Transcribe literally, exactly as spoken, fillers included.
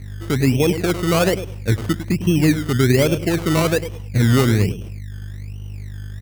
serving one portion of it, and sixty-two winks serving the other portion of it, and one wing.